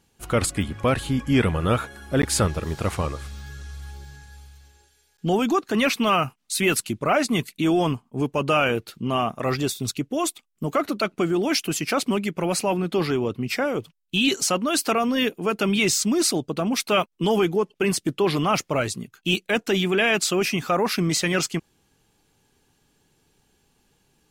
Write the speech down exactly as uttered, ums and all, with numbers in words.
В Карской епархии иеромонах Александр Митрофанов. Новый год, конечно, светский праздник, и он выпадает на рождественский пост, но как-то так повелось, что сейчас многие православные тоже его отмечают. И, с одной стороны, в этом есть смысл, потому что Новый год, в принципе, тоже наш праздник, и это является очень хорошим миссионерским